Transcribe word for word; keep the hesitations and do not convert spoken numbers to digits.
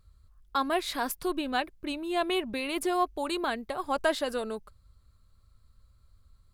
আমার স্বাস্থ্য বীমার প্রিমিয়ামের বেড়ে যাওয়া পরিমাণটা হতাশাজনক।